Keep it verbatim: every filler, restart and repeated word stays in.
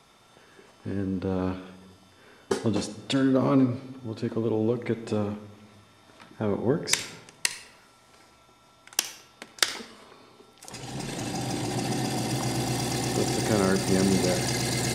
And uh, I'll just turn it on and we'll take a little look at uh, how it works. That's the kind of R P M you get.